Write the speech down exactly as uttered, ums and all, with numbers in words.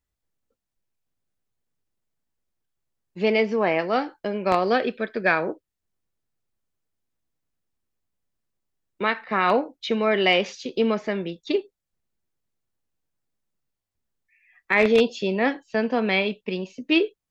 Venezuela, Angola e Portugal, Macau, Timor-Leste e Moçambique, Argentina, São Tomé e Príncipe